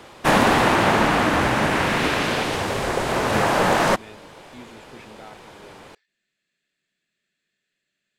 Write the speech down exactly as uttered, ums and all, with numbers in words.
Users pushing back on